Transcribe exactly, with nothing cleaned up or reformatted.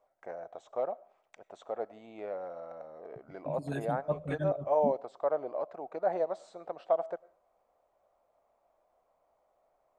تذكره. التذكره دي للقطر يعني كده، اه تذكره للقطر وكده، هي بس انت مش هتعرف تركب